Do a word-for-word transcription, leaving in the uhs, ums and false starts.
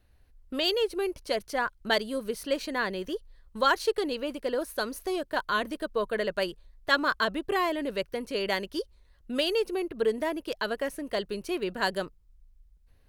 Management చర్చ మరియు విశ్లేషణ అనేది వార్షిక నివేదికలో సంస్థ యొక్క ఆర్థిక పోకడలపై తమ అభిప్రాయాలను వ్యక్తం చేయడానికి మేనేజ్మెంట్ బృందానికి అవకాశం కల్పించే విభాగం.